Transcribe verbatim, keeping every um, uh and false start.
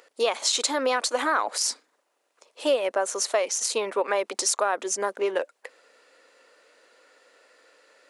Yes, she turned me out of the house. Here Basil's face assumed what may be described as an ugly look.